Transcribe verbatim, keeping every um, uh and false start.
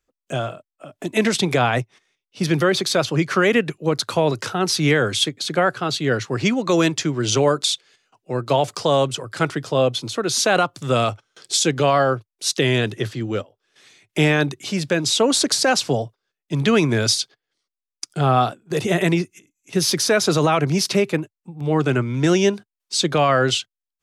uh, an interesting guy. He's been very successful. He created what's called a concierge, cigar concierge, where he will go into resorts or golf clubs or country clubs and sort of set up the cigar stand, if you will. And he's been so successful in doing this uh, that he, and he, his success has allowed him, he's taken more than a million cigars